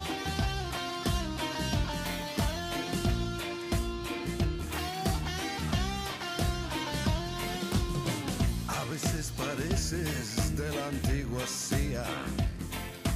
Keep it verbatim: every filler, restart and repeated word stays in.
A veces pareces de la antigua C I A